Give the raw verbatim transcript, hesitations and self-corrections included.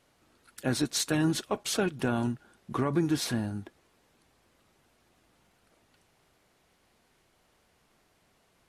as it stands upside down, grubbing the sand.